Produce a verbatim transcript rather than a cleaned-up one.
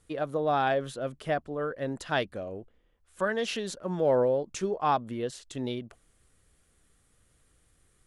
of the lives of Kepler and Tycho furnishes a moral too obvious to need